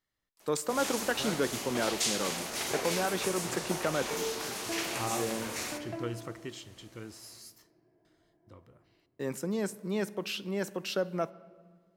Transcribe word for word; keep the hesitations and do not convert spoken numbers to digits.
To sto metrów tak się nigdy takich pomiarów nie robi. Te pomiary się robi co kilka metrów. A, Więc... czy to jest faktycznie, czy to jest... Dobra. Więc to nie jest, nie jest, potrze- nie jest potrzebna